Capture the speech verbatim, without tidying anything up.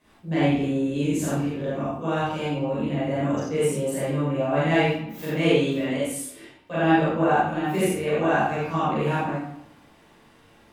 maybe some people are not working, or you know they're not as busy as they normally are. I know for me even it's when I'm at work, when I'm physically at work, I can't really have my